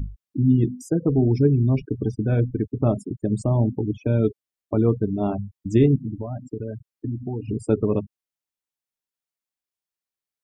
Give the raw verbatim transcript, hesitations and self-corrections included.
И с этого уже немножко проседают репутации, тем самым получают полеты на день, два, три позже с этого